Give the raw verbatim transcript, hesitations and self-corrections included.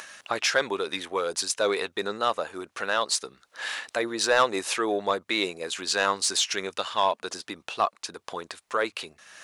I trembled at these words as though it had been another who had pronounced them. They resounded through all my being as resounds the string of the harp that has been plucked to the point of breaking.